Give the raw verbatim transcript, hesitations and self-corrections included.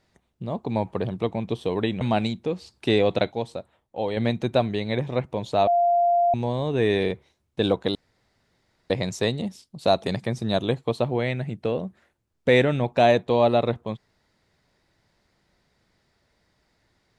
¿no? Como por ejemplo con tu sobrino, manitos, que otra cosa. Obviamente también eres responsable ¿no? de, de lo que les enseñes, o sea, tienes que enseñarles cosas buenas y todo, pero no cae toda la responsabilidad